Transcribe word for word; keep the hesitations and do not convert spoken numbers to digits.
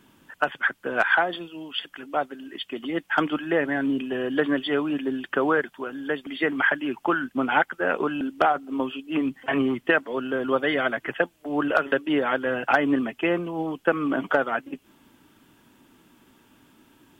أصبحت حاجز وشكل بعض الإشكاليات. الحمد لله يعني اللجنة الجهوية للكوارث واللجان المحلية الكل منعقدة، والبعض موجودين يعني يتابعوا الوضعية على كثب، والأغلبية على عين المكان، وتم إنقاذ عديد